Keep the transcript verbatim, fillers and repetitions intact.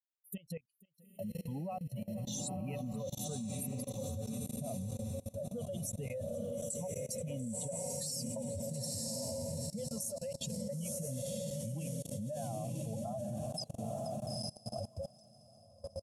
Fitting and grunting the input through Let's release the top ten jokes of the system. Here's a selection, and you can weep now or afterwards.